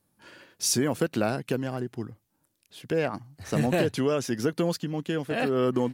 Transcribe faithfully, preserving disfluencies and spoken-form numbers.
c'est en fait la caméra à l'épaule. Super, ça manquait, tu vois, c'est exactement ce qui manquait en fait euh, dans,